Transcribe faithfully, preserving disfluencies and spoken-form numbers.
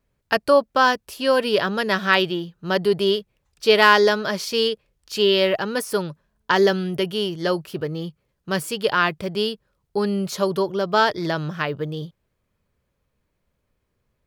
ꯑꯇꯣꯞꯄ ꯊꯤꯑꯣꯔꯤ ꯑꯃꯅ ꯍꯥꯏꯔꯤ ꯃꯗꯨꯗꯤ ꯆꯦꯔꯥꯂꯝ ꯑꯁꯤ ꯆꯦꯔ ꯑꯃꯁꯨꯡ ꯑꯂꯝꯗꯒꯤ ꯂꯧꯈꯤꯕꯅꯤ, ꯃꯁꯤꯒꯤ ꯑꯔꯊꯗꯤ ꯎꯟ ꯁꯧꯗꯣꯛꯂꯕ ꯂꯝ ꯍꯥꯏꯕꯅꯤ꯫